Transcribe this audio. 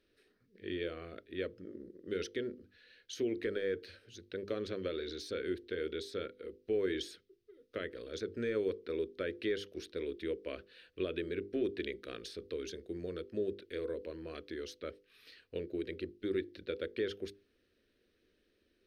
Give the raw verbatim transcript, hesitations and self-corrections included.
Ja, ja myöskin sulkeneet sitten kansainvälisessä yhteydessä pois kaikenlaiset neuvottelut tai keskustelut jopa Vladimir Putinin kanssa, toisin kuin monet muut Euroopan maat, joista on kuitenkin pyritty tätä keskustelua